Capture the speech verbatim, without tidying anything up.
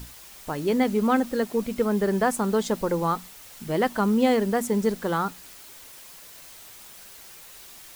பையனை விமானத்துல கூட்டிட்டு வந்திருந்தா சந்தோஷப்படுவான். விலை கம்மியா இருந்தா செஞ்சிருக்கலாம்.